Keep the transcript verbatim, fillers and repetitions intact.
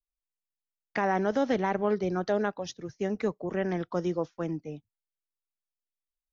Cada nodo del árbol denota una construcción que ocurre en el código fuente.